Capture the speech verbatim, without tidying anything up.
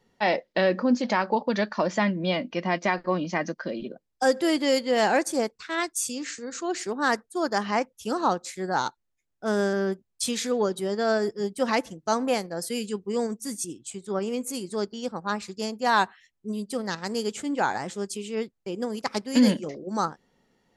在呃空气炸锅或者烤箱里面给它加工一下就可以了。呃，对对对，而且它其实说实话做的还挺好吃的，呃，其实我觉得呃就还挺方便的，所以就不用自己去做，因为自己做第一很花时间，第二你就拿那个春卷儿来说，其实得弄一大堆的嗯，油嘛。